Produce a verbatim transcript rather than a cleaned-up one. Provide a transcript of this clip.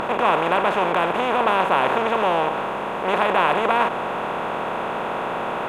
ก่อนมีนัดประชุมกันพี่ก็มาสายครึ่งชั่วโมงมีใครด่าพี่บ้าง